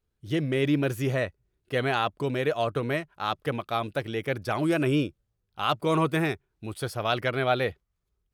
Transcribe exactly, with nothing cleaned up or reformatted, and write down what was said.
یہ میری مرضی ہے کہ میں آپ کو میرے آٹو میں آپ کے مقام تک لے کر جاؤں یا نہیں۔ آپ کون ہوتے ہیں مجھ سے سوال کرنے والے؟